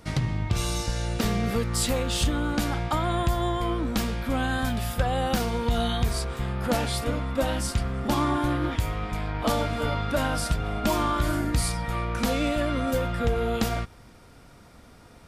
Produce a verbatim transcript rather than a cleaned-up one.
Invitation on the grand farewells, crush the best one of the best ones, clear liquor.